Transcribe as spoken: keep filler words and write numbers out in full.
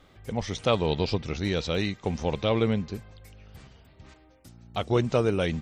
Hemos estado dos o tres días ahí confortablemente a cuenta de la